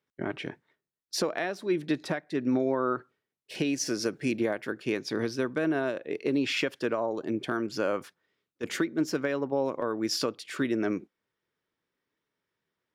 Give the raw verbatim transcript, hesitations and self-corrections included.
Gotcha. So as we've detected more cases of pediatric cancer, has there been a, any shift at all in terms of the treatments available, or are we still treating them?